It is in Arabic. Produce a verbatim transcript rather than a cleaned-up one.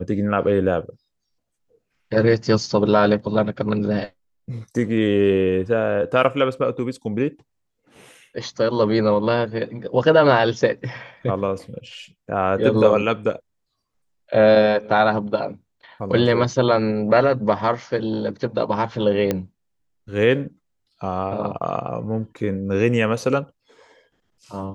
ما تيجي نلعب اي لعبة؟ يا ريت يا اسطى، بالله عليك والله انا كمان زهقان. تيجي. تع- تعرف لعبة اسمها اتوبيس كومبليت؟ قشطة، يلا بينا والله غ- واخدها من على لساني. خلاص ماشي، هتبدأ يلا بينا. ولا أبدأ؟ آه تعالى هبدأ أنا. قول خلاص لي يلا. مثلا بلد بحرف ال... بتبدأ بحرف الغين. غين. اه. آه ممكن غينيا مثلا. اه